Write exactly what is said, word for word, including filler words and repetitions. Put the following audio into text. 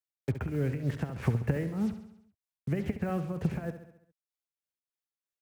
de kleur in staat voor het thema. Weet je trouwens wat de feiten